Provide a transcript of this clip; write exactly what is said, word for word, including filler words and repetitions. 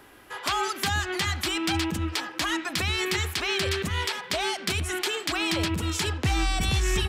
Hold up, now dip it. Poppin' bands and spin it. Bad bitches keep winning. She bad and she